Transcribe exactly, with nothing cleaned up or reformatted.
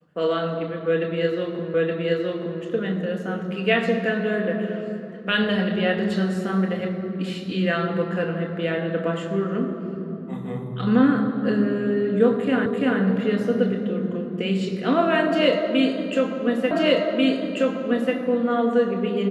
Falan gibi böyle bir yazı okum böyle bir yazı okumuştum, enteresandı ki gerçekten de öyle. Ben de, hani, bir yerde çalışsam bile hep iş ilanı bakarım, hep bir yerlere başvururum Hı hı. ama, ııı, yok yani, yok yani piyasada bir durgun, değişik ama bence birçok meslek bence birçok meslek kolunu aldığı gibi